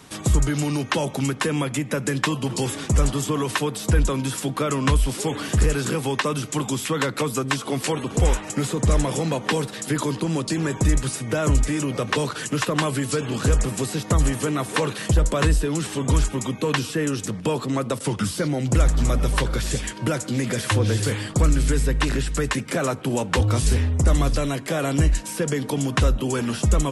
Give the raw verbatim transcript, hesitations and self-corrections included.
Subimos no palco, metemos a guita dentro do bolso. Tantos holofotes tentam desfocar o nosso fogo. Reres revoltados porque o swag causa desconforto. Pô, nós só tamo a romba a porta. Vê quanto o meu time é tipo se dar um tiro da boca. Nós estamos a viver do rap, vocês estão vivendo a forca. Já parecem uns fogões porque todos cheios de boca. Motherfucker, Simon Black, motherfucker, cê. Black niggas foda, vê. Quando vês aqui respeita e cala a tua boca, vê. Tamo a dar na cara, né? Sei bem como tá doendo. Estamos